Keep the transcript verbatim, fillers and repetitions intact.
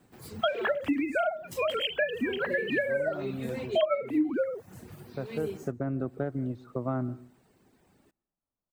Szaszewcy będą pewnie schowani.